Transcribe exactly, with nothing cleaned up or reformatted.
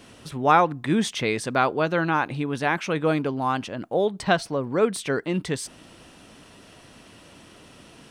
this wild goose chase about whether or not he was actually going to launch an old Tesla Roadster into